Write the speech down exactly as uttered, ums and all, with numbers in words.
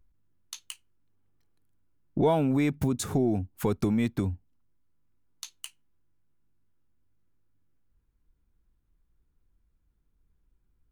Worm wey put hole for tomato.